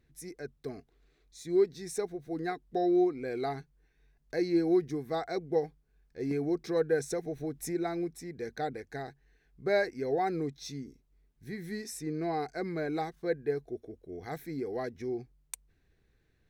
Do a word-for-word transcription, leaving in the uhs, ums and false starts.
ti etɔ̃ siwo dzi seƒoƒo nyakpɔwo le la, eye wodzo va egbɔ, eye wotrɔ ɖe seƒoƒoti la ŋuti ɖekaɖeka be yewoano tsi vivi si nɔa eme la ƒe ɖe kokoko hafi yewoadzo.